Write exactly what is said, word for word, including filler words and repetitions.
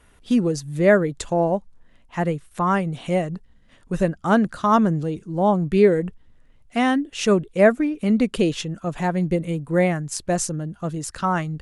He was very tall, had a fine head, with an uncommonly long beard, and showed every indication of having been a grand specimen of his kind.